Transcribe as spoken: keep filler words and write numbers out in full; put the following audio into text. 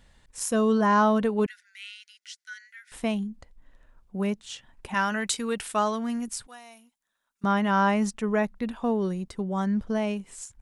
so loud it would have made each thunder faint, which, counter to it following its way, mine eyes directed wholly to one place.